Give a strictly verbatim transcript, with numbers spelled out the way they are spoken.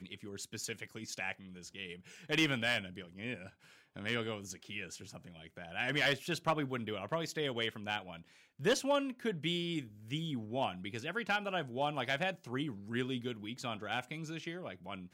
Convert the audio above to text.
if you were specifically stacking this game. And even then, I'd be like, yeah, and maybe I'll go with Zacchaeus or something like that. I mean, I just probably wouldn't do it. I'll probably stay away from that one. This one could be the one, because every time that I've won, like I've had three really good weeks on DraftKings this year, like one